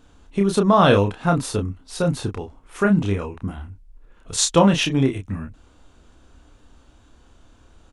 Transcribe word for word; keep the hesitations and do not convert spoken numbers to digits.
He was a mild, handsome, sensible, friendly old man, astonishingly ignorant.